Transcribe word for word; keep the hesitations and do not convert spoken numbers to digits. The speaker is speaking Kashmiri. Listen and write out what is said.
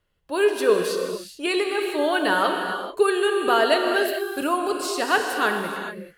پُرجوش ییٚلہ مےٚ فون آو کُلن بالن منٛز روومت شہر ژھانٛڈنہٕ۔